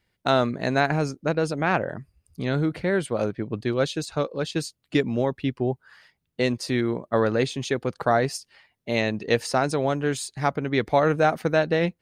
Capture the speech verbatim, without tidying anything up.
Um, and that has that doesn't matter. You know, who cares what other people do? Let's just ho- let's just get more people into a relationship with Christ. And if signs and wonders happen to be a part of that for that day,